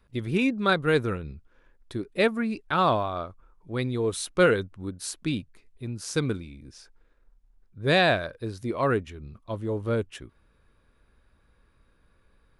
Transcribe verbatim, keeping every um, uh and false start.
Give heed, my brethren, to every hour when your spirit would speak in similes. There is the origin of your virtue.